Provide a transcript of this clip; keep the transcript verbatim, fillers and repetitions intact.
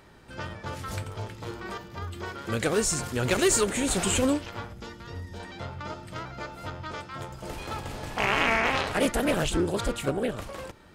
Mais regardez ces, mais regardez ces enculés, ils sont tous sur nous. Allez ta mère, j'ai une grosse tête, tu vas mourir.